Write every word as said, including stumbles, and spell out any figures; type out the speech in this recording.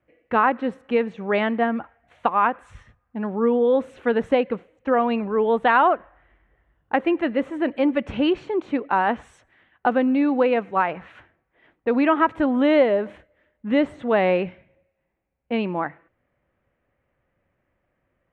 God just gives random thoughts and rules for the sake of throwing rules out. I think that this is an invitation to us of a new way of life, that we don't have to live this way anymore.